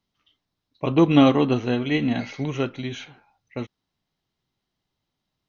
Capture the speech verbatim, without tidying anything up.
Подобного рода заявления служат лишь разжиганию